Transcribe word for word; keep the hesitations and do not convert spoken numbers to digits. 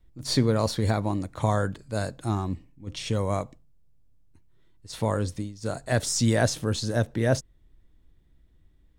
Let's see what else we have on the card that um, would show up as far as these uh, F C S versus F B S.